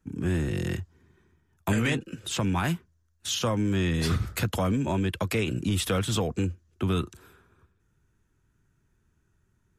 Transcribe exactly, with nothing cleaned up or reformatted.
øh, om mænd som mig, som øh, kan drømme om et organ i størrelsesorden, du ved.